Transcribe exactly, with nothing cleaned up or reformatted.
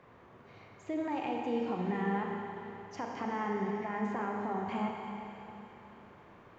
ซึ่งในไอจีของนาฟ ฉัตรธนันท์ ร้านซาวด์ของแพท